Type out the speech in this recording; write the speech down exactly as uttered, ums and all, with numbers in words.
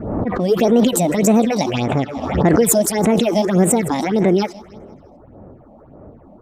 पूरी करने की जद्दोजहद में लगाया था और कुछ सोच रहा था कि अगर तो हो बारह में दुनिया